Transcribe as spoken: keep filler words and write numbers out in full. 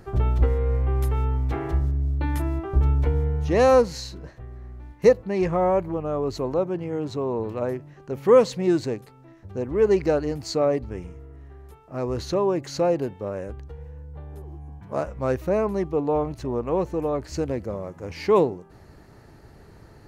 Jazz hit me hard when I was eleven years old. I, the first music that really got inside me, I was so excited by it. My, my family belonged to an Orthodox synagogue, a shul.